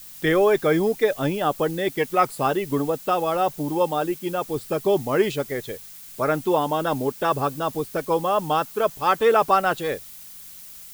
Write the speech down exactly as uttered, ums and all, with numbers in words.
તેઓએ કહ્યું કે અહીં આપણને કેટલાક સારી ગુણવત્તાવાળા પૂર્વ માલિકીના પુસ્તકો મળી શકે છે, પરંતુ આમાંના મોટા ભાગના પુસ્તકોમાં માત્ર ફાટેલા પાનાં છે.